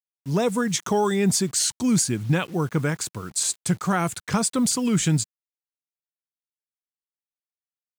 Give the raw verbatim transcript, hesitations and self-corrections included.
Leverage Corient's exclusive network of experts to craft custom solutions